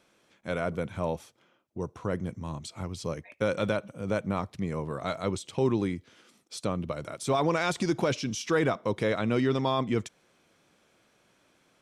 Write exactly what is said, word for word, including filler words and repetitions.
at AdventHealth were pregnant moms. I was like, uh, that uh, that knocked me over. I, I was totally stunned by that. So I want to ask you the question straight up, okay? I know you're the mom. You have